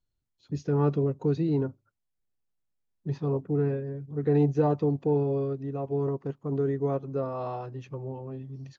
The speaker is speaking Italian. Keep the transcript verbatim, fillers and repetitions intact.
sistemato qualcosina. Mi sono pure organizzato un po' di lavoro per quanto riguarda, diciamo, il